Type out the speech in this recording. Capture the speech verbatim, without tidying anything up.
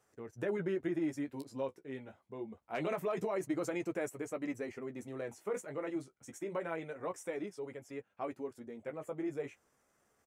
That will be pretty easy to slot in. Boom. I'm gonna fly twice because I need to test the stabilization with this new lens. First, I'm gonna use sixteen by nine Rocksteady so we can see how it works with the internal stabilization.